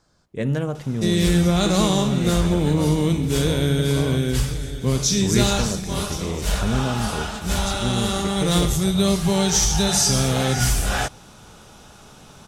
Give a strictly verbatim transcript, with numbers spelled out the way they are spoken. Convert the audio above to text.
옛날 같은 경우는 우리 시간 같은 게 되게 당연한 거였지만 지금은 되게